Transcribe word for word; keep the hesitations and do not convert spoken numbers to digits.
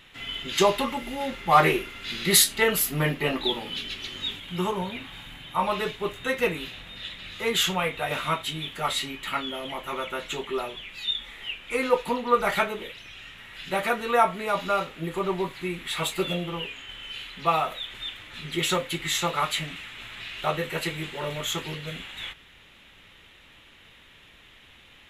যতটুকু পারে distance maintain করুন। ধরুন আমাদের প্রত্যেকেরই এই সময়টায় হাঁচি, কাশি, ঠান্ডা, মাথা ব্যথা, চোখ লাল এই লক্ষণগুলো দেখা দেবে। দেখা দিলে আপনি আপনার নিকটবর্তী স্বাস্থ্যকেন্দ্র বা যেসব চিকিৎসক আছেন তাদের কাছে গিয়ে পরামর্শ করবেন।